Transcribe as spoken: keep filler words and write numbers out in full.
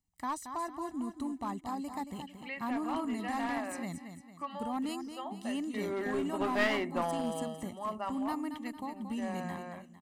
ᱠᱟᱥᱯᱟᱨᱵᱷᱟᱨ ᱧᱩᱛᱩᱢ ᱯᱟᱞᱴᱟᱣ ᱞᱮᱠᱟᱛᱮ ᱟᱱᱚᱱᱫᱚ ᱱᱮᱫᱟᱨᱞᱮন্ডᱥ ᱨᱮᱱ ᱜᱨᱚᱱᱤᱝ ᱜᱮᱱ ᱨᱮ ᱯᱳᱭᱞᱳ ᱱᱚᱢᱵᱚᱨ ᱠᱩᱥᱤ ᱦᱤᱥᱟᱹᱵᱛᱮ ᱴᱩᱨᱱᱟᱢᱮᱱᱴ ᱨᱮᱠᱚ ᱵᱤᱞ ᱞᱮᱱᱟ।